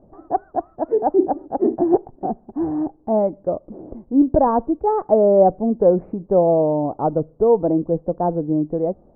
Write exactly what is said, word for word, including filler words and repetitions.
Ecco, in pratica è appunto è uscito ad ottobre, in questo caso Genitori